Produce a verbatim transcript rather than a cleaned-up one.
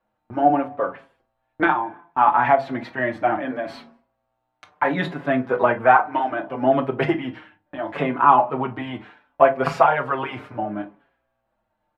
moment of birth. Now, uh, I have some experience now in this. I used to think that like that moment, the moment the baby, you know, came out, that would be like the sigh of relief moment.